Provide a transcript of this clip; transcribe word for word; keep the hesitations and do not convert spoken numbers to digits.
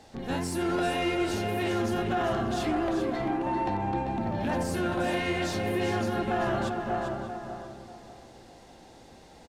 That's the way she feels about you. That's the way she feels about you.